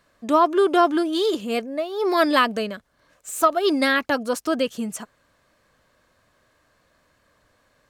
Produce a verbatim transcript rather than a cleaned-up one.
WWE हेर्नै मन लाग्दैन। सबै नाटक जस्तो देखिन्छ।